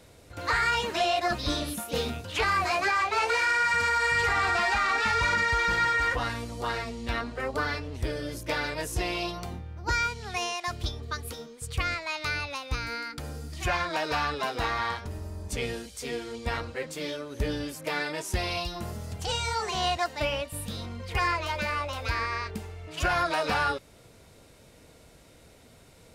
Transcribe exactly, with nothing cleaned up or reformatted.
My little bee sing tra-la-la-la-la, tra-la-la-la-la. One, one, number one, who's gonna sing? One little ping pong sings tra-la-la-la-la, tra-la-la-la-la. Two, two, number two, who's gonna sing? Two little birds sing tra-la-la-la-la, tra-la-la-la.